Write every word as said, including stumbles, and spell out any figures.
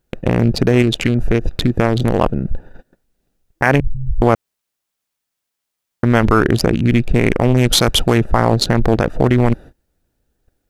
and today is June fifth, two thousand eleven. Adding to remember is that U D K only accepts WAV files sampled at forty-one